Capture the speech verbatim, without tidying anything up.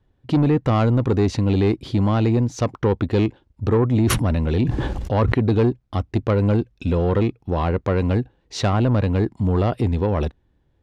സിക്കിമിലെ താഴ്ന്ന പ്രദേശങ്ങളിലെ Himalayan sub tropical broad leaf വനങ്ങളിൽ ഓർക്കിഡുകൾ, അത്തിപ്പഴങ്ങൾ, ലോറൽ, വാഴപ്പഴങ്ങൾ, ശാലമരങ്ങൾ, മുള എന്നിവ വളരും.